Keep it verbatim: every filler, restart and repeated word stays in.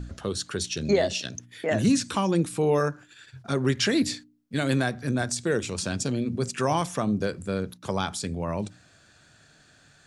post-Christian yes. nation. Yes. And he's calling for a retreat, you know, in that in that spiritual sense. I mean, withdraw from the, the collapsing world.